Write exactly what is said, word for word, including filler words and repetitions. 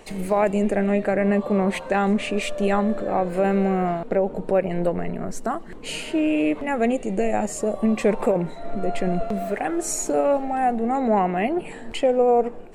Ceva dintre noi care ne cunoșteam și știam că avem preocupări în domeniul ăsta și ne-a venit ideea să încercăm. De ce nu? Vrem să mai adunăm oameni celor